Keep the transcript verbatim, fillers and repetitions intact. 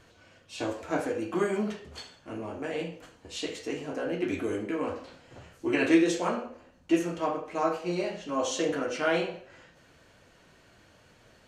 self perfectly groomed, unlike me, at sixty, I don't need to be groomed, do I? We're going to do this one, different type of plug here, it's not a sink on a chain.